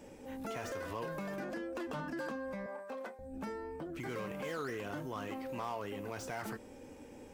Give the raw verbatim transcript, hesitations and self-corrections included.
cast a vote. If you go to an area like Mali in West Africa,